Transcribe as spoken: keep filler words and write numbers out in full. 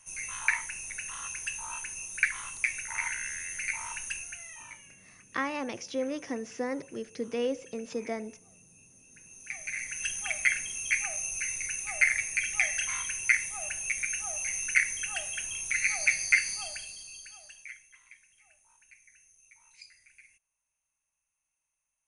I am extremely concerned with today's incident.